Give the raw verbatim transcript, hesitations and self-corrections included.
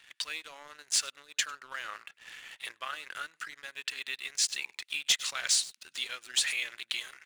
played on and suddenly turned around, and by an unpremeditated instinct, each clasped the other's hand again.